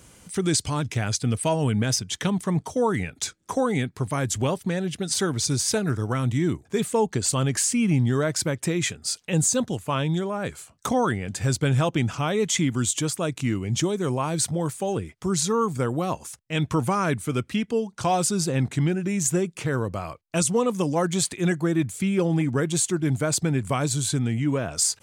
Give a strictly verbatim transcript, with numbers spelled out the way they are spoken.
For this podcast and the following message come from Corient. Corient provides wealth management services centered around you. They focus on exceeding your expectations and simplifying your life. Corient has been helping high achievers just like you enjoy their lives more fully, preserve their wealth, and provide for the people, causes, and communities they care about. As one of the largest integrated fee-only registered investment advisors in the U S,